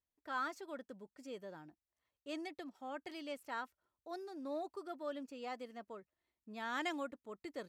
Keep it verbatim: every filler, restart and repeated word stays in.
കാശ് കൊടുത്ത് ബുക്ക് ചെയ്തതാണ്, എന്നിട്ടും ഹോട്ടലിലെ സ്റ്റാഫ് ഒന്ന് നോക്കുക പോലും ചെയ്യാതിരുന്നപ്പോൾ ഞാനങ്ങോട്ട് പൊട്ടിത്തെറിച്ചു.